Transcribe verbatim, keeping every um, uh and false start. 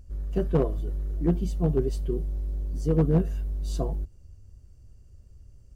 quatorze lotissement de l'Estaud, zéro neuf, cent